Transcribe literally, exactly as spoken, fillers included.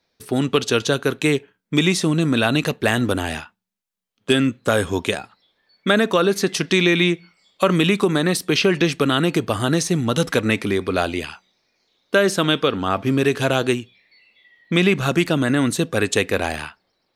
Phone पर चर्चा करके मिली से उन्हें मिलाने का प्लान बनाया। दिन तय हो गया। मैंने कॉलेज से छुट्टी ले ली और मिली को मैंने स्पेशल डिश बनाने के बहाने से मदद करने के लिए बुला लिया। तय समय पर मां भी मेरे घर आ गई। मिली भाभी का मैंने उनसे परिचय कराया।